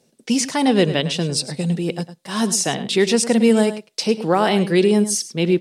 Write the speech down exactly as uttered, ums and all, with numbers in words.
these kind of inventions are going to be a godsend. You're just going to be like, take raw ingredients, maybe